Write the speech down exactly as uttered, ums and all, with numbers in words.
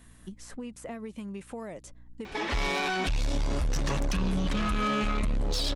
sweeps everything before it. The